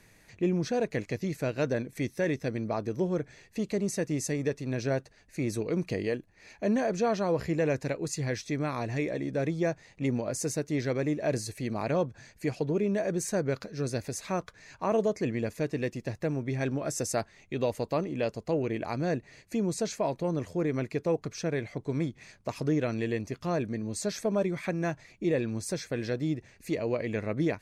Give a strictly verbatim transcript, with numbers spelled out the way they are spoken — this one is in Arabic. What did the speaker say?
للمشاركة الكثيفة غدا في الثالثة من بعد الظهر في كنيسة سيدة النجاة في زوئمكيل. النائب جعجع وخلال ترأسها اجتماع الهيئة الإدارية لمؤسسة جبل الأرز في معراب في حضور النائب السابق جوزيف إسحاق عرضت للملفات التي تهتم بها المؤسسة، إضافة إلى تطور الأعمال في مستشفى أنطوان الخوري ملك طوق بشر الحكومي، تحضيرا للانتقال من مستشفى مار يوحنا إلى المستشفى الجديد في أوائل الربيع.